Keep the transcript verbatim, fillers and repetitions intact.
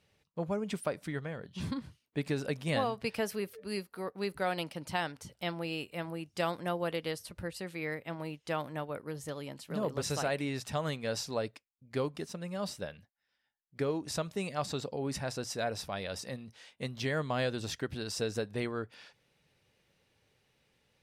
Well, why wouldn't you fight for your marriage? Because again, well, because we've we've gr- we've grown in contempt, and we and we don't know what it is to persevere, and we don't know what resilience really. No, looks but society like. is telling us like, go get something else. Then, go something else is always has to satisfy us. And in Jeremiah, there's a scripture that says that they were